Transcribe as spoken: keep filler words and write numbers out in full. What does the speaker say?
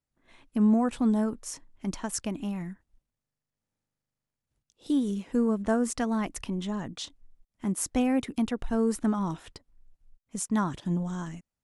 immortal notes and Tuscan air. He who of those delights can judge, and spare to interpose them oft, is not unwise.